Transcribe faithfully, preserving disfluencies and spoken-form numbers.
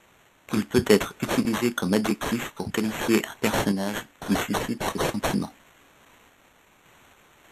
Il peut être utilisé comme adjectif pour qualifier un personnage qui suscite ce sentiment.